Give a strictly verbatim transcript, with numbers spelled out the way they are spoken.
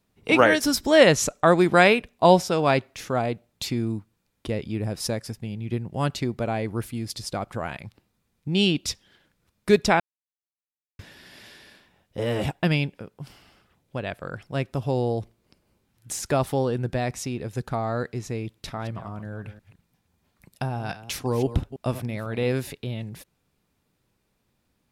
Ignorance right. is bliss. Are we right? Also, I tried to get you to have sex with me and you didn't want to, but I refused to stop trying. Neat. Good time. Ugh, I mean, whatever. Like the whole scuffle in the backseat of the car is a time-honored uh, trope of narrative in